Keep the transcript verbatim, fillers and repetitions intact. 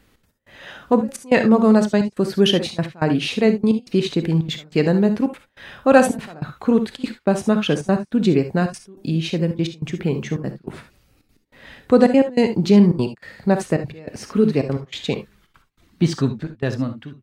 Obecnie mogą nas Państwo słyszeć na fali średniej dwieście pięćdziesiąt jeden metrów oraz na falach krótkich w pasmach szesnaście, dziewiętnaście i siedemdziesiąt pięć metrów. Podajemy dziennik, na wstępie skrót wiadomości. Biskup Desmond Tutu